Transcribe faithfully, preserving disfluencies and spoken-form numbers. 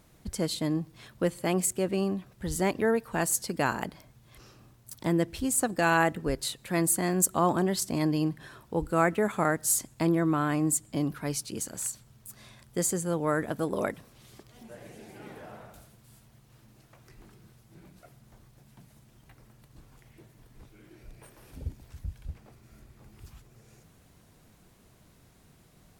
petition with thanksgiving, present your requests to God. And the peace of God, which transcends all understanding, will guard your hearts and your minds in Christ Jesus. This is the word of the Lord.